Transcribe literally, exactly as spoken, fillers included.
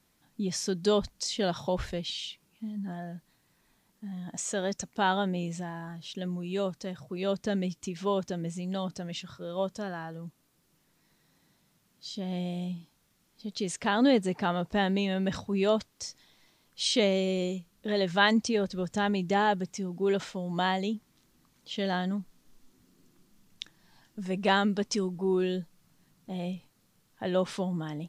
היסודות של החופש, כן, עשרת הפרמיז, השלמויות, האיכויות המיטיבות, המזינות, המשחררות הללו. ש... חושבת שהזכרנו את זה כמה פעמים, הם איכויות שרלוונטיות באותה מידה בתרגול הפורמלי שלנו, וגם בתרגול אה, הלא פורמלי.